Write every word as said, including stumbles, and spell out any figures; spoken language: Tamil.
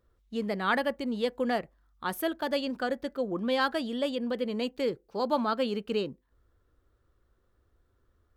இந்த நாடகத்தின் இயக்குனர் அசல் கதையின் கருத்துக்கு உண்மையாக இல்லை என்பதை நினைத்து கோபமாக இருக்கிறேன்.